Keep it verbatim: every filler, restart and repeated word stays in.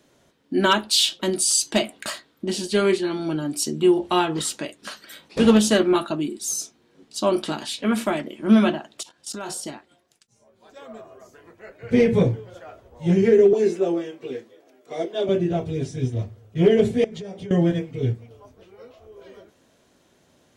notch and speck. This is the original Monansi. Due all respect. Pick up yourself, Maccabees. Sound Clash every Friday. Remember that. Selassie. People, you hear the Whistler when he play. I never did that play Sizzler. You hear the fake Jack here when he play.